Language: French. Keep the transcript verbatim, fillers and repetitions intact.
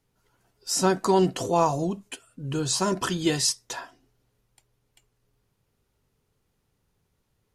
cinquante-trois route de Saint-Priest